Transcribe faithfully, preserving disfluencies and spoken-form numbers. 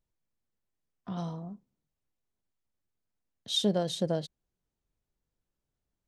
啊，是的，是的，